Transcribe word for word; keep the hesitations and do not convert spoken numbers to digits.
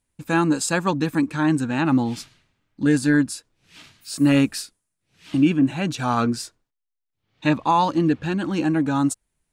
he found that several different kinds of animals, lizards, snakes, and even hedgehogs, have all independently undergone